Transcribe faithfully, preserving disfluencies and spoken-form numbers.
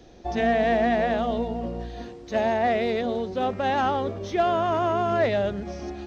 Tell tales about giants